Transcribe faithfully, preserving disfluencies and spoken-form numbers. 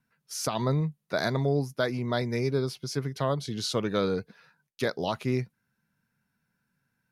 summon the animals that you may need at a specific time. So you just sort of got to get lucky.